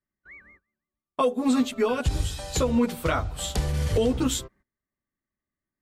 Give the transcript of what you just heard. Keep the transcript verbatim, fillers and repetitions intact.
Alguns antibióticos são muito fracos, outros